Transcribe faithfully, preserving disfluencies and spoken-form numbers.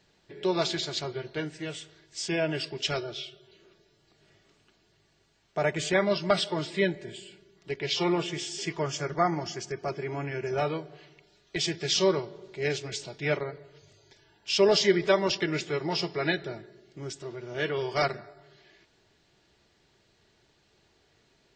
Que todas esas advertencias sean escuchadas, para que seamos más conscientes de que solo si, si conservamos este patrimonio heredado, ese tesoro que es nuestra tierra, solo si evitamos que nuestro hermoso planeta, nuestro verdadero hogar,